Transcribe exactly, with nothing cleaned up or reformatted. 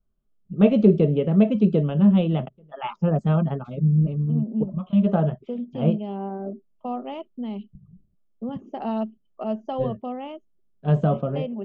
Mấy cái chương trình vậy ta, mấy cái chương trình mà nó hay làm trên Đà Lạt hay là sao ở Đại Nội, em em Ừ, ừ. quên mất mấy cái tên này. Chương trình Đấy. uh, Forest này, đúng không? Uh, uh, Soul of Forest. À, sao Đấy, Forest. tên của